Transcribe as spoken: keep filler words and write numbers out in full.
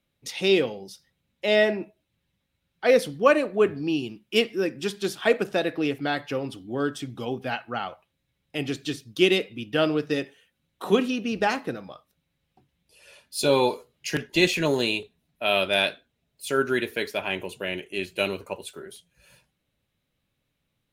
tails. And I guess what it would mean, it like just, just hypothetically, if Mac Jones were to go that route and just, just get it, be done with it, could he be back in a month? So traditionally, uh, that surgery to fix the high ankle sprain is done with a couple screws.